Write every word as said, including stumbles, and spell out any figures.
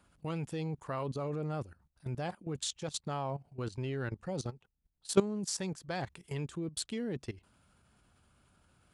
One thing crowds out another, and that which just now was near and present soon sinks back into obscurity.